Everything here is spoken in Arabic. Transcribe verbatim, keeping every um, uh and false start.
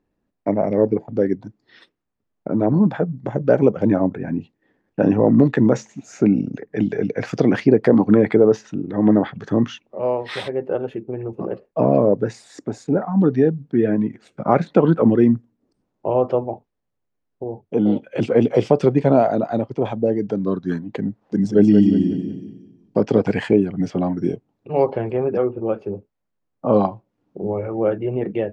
انا انا برضه بحبها جدا. انا عموما بحب بحب اغلب اغاني عمرو يعني. يعني هو ممكن بس ال- ال- ال- الفتره الاخيره كام اغنيه كده بس اللي هم انا ما حبيتهمش. اه، في حاجات قلشت منه في الاخر. اه بس بس لا عمرو دياب يعني. عارف انت اغنيه قمرين؟ اه طبعا. هو ال- ال- ال- الفتره دي كان انا انا كنت بحبها جدا برضه يعني. كانت بالنسبه لي فتره تاريخيه بالنسبه لعمرو دياب. هو كان جامد قوي في الوقت ده. اه و- واديني رجعت.